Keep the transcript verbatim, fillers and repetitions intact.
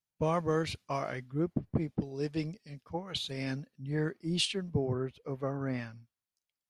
Barbars are a group of people living in Khorasan near eastern borders of Iran.